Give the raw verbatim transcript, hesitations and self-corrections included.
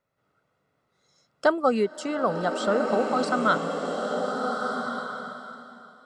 今個月豬籠入水好開心啊！